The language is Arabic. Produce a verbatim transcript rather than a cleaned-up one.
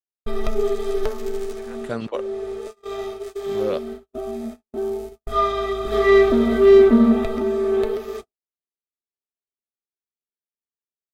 كان بر... بر...